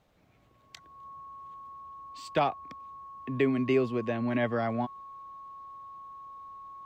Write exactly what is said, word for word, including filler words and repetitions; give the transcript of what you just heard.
stop doing deals with them whenever I want.